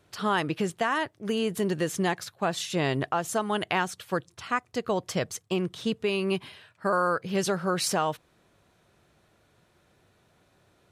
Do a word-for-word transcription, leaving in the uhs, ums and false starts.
time, because that leads into this next question. Uh, someone asked for tactical tips in keeping her, his or herself